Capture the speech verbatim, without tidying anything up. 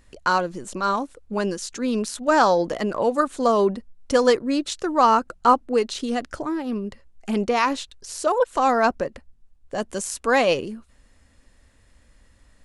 out of his mouth when the stream swelled and overflowed till it reached the rock up which he had climbed, and dashed so far up it that the spray